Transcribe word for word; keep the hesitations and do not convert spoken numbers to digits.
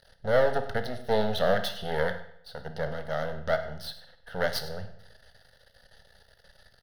"No, the pretty things aren't here," said the demigod in Bretons, caressingly.